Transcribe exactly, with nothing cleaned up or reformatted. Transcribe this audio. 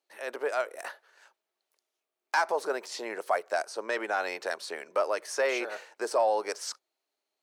it, uh, Apple's going to continue to fight that, so maybe not anytime soon. But like, say sure. this all gets